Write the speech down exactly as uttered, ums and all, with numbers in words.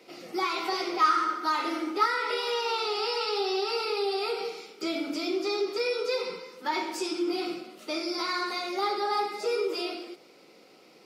వచ్చింది పిల్ల మెల్లగా వచ్చింది